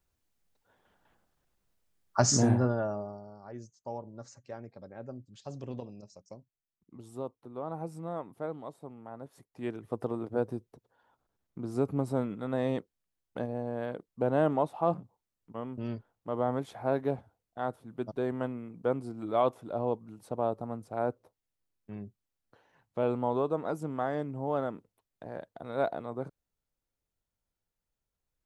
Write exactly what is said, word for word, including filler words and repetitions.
حاسس ان ما انا عايز تطور من نفسك يعني كبني ادم، انت مش حاسس بالرضا من نفسك صح؟ بالظبط، اللي هو انا حاسس ان انا فعلا مقصر مع نفسي كتير الفتره اللي فاتت. بالذات مثلا ان انا ايه، آه بنام اصحى، تمام، امم. ما بعملش حاجه، قاعد في البيت دايما، بنزل اقعد في القهوه بالسبعة تمن ساعات. امم. فالموضوع ده مأزم معايا ان هو انا، آه انا لا انا داخل